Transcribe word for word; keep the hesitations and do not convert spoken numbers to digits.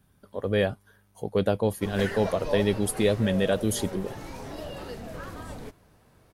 Ordea, Jokoetako finaleko partaide guztiak menderatu zituen.